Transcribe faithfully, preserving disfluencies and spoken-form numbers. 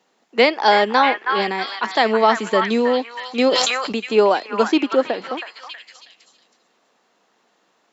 Then uh now when I after I move house is the new new B T O what. You got see B T O flat before?